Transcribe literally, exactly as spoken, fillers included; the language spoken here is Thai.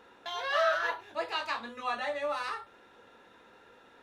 เฮ้ยกากามันนัวได้ไหมวะ